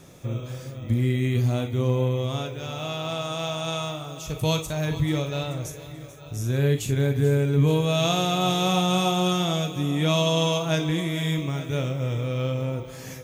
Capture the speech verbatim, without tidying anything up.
بی حد و عدد شفا ته پیاله است ذکر دل بود یا علی مدد